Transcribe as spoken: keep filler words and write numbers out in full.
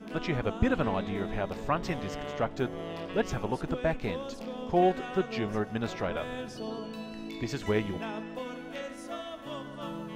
Let you have a bit of an idea of how the front end is constructed, let's have a look at the back end, called the Joomla Administrator. This is where you'll